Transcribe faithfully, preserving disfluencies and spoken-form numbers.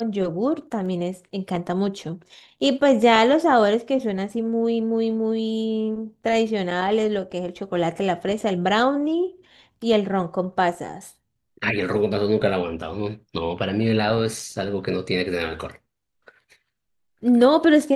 yogur también es, encanta mucho. Y pues ya los sabores que son así muy, muy, muy tradicionales, lo que es el chocolate, la fresa, el brownie y el ron con pasas. Ay, el roco pasado nunca lo he aguantado, ¿no? No, para mí el helado es algo que no tiene que tener alcohol. No, pero es que